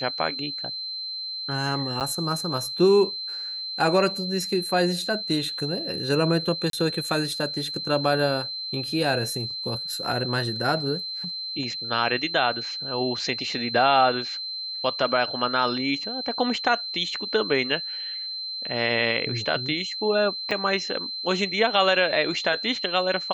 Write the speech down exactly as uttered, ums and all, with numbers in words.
Já paguei, cara. Ah, massa, massa, massa. Tu, agora tu disse que faz estatística, né? Geralmente uma pessoa que faz estatística trabalha em que área, assim? Qual a área mais de dados, né? Isso, na área de dados. É o cientista de dados, pode trabalhar como analista, até como estatístico também, né? É, o Uhum. estatístico é o que é mais. Hoje em dia a galera. É, o estatístico, a galera